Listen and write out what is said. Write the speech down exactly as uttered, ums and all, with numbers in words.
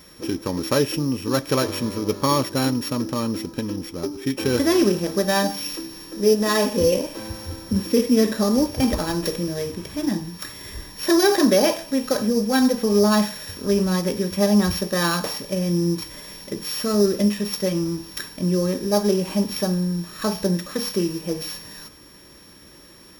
to conversations, recollections of the past and sometimes opinions about the future. Today we have with us Renai Hare, Stephanie O'Connell, and I'm Vicki-Marie Buchanan. So welcome back. We've got your wonderful life, Renai, that you're telling us about, and it's so interesting, and your lovely handsome husband Christy has